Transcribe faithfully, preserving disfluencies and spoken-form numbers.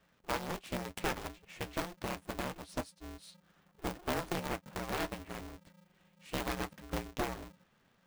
while watching the carriage, she jumped off without assistance, and holding up her riding helmet. She went up to break down,